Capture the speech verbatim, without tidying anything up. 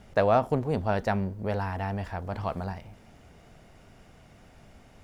แต่ว่าคุณผู้หญิงพอจะจำเวลาได้ไหมครับว่าถอดเมื่อไหร่